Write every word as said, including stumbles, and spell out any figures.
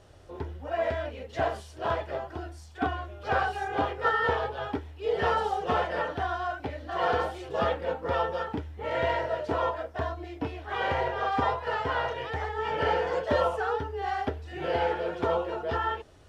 Well, you're just like a good strong brother, like a brother. You know that I love you, love you like a brother. Never talk about me behind, never talk about it. Never talk, never talk about it.